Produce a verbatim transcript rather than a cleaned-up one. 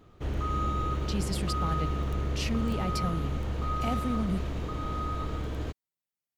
Jesus responded, "Truly I tell you, everyone who